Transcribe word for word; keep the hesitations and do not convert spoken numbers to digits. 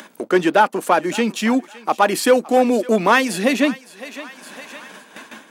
O candidato Fábio Gentil apareceu como o mais rejeitado.